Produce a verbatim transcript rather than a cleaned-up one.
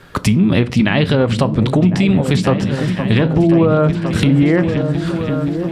team? Heeft hij een eigen Verstappen punt com team of is dat Red Bull uh, gelieerd?